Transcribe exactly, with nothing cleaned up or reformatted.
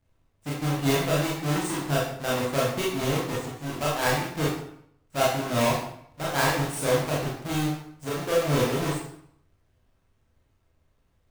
Sự tìm kiếm và nghiên cứu sự thật là một phần thiết yếu của phục vụ bác ái đích thực, và từ nó, bác ái được sống và thực thi giữa con người với mục